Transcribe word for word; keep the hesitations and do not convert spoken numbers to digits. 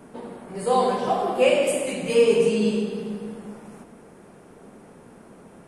نظام الحكم كان استبدادي.